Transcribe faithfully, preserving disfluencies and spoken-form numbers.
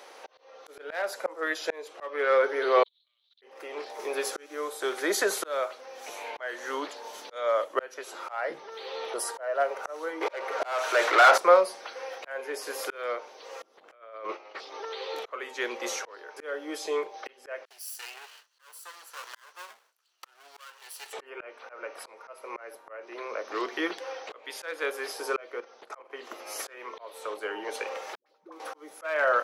So the last comparison is probably a little bit of in this video. So this is uh, my root uh, Ratchet's High, the Skyline colorway I got like last month, and this is uh, um, Collegium Destroyer. They are using exactly the same also for Melvin. The root one is actually like have like some customized branding like root here. But besides that, this is like a complete same also they're using. To be fair,